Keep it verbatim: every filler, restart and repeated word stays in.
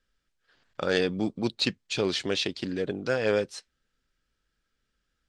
Hani bu, bu tip çalışma şekillerinde evet.